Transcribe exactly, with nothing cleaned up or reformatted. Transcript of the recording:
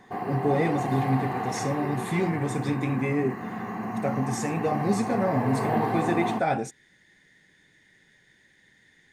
Um poema você precisa de uma interpretação, um filme você precisa entender o que está acontecendo. A música não, a música é uma coisa hereditária.